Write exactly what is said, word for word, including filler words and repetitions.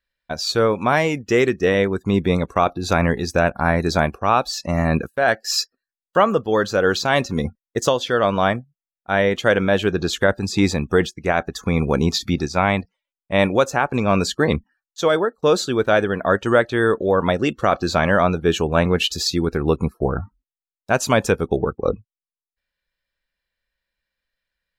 So my day-to-day with me being a prop designer is that I design props and effects from the boards that are assigned to me. It's all shared online. I try to measure the discrepancies and bridge the gap between what needs to be designed and what's happening on the screen. So I work closely with either an art director or my lead prop designer on the visual language to see what they're looking for. That's my typical workload.